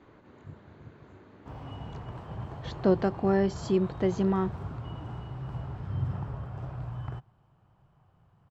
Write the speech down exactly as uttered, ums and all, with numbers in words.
Что такое симпозима?